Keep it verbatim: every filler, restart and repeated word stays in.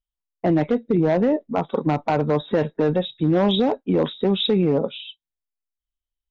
En aquest període va formar part del cercle de Spinoza i els seus seguidors.